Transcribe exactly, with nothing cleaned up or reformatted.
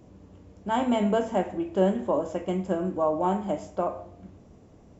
nine members have returned for a second term while one has stopped